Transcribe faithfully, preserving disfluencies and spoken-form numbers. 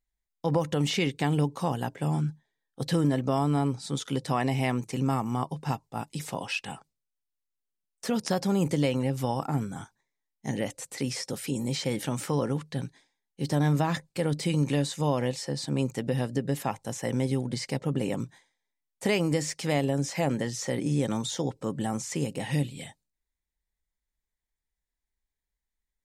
Och bortom kyrkan låg Karlaplan och tunnelbanan som skulle ta henne hem till mamma och pappa i Farsta. Trots att hon inte längre var Anna, en rätt trist och finnig tjej från förorten, utan en vacker och tyngdlös varelse som inte behövde befatta sig med jordiska problem, trängdes kvällens händelser igenom såpbubblans sega hölje.